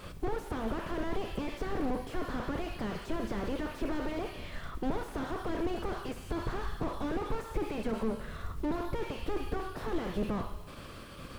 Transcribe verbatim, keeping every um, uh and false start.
ମୁଁ ସଂଗଠନରେ ଏଚଆର୍ ମୁଖ୍ୟ ଭାବରେ କାର୍ଯ୍ୟ ଜାରି ରଖିବା ବେଳେ ମୋ ସହକର୍ମୀଙ୍କ ଇସ୍ତଫା ଓ ଅନୁପସ୍ଥିତି ଯୋଗୁଁ ମୋତେ ଟିକେ ଦୁଃଖ ଲାଗିବ।